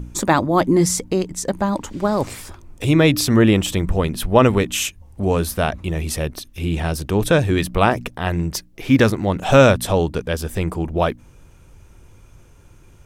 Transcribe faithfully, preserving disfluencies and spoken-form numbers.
It's about whiteness, it's about wealth. He made some really interesting points, one of which was that, you know, he said he has a daughter who is black and he doesn't want her told that there's a thing called white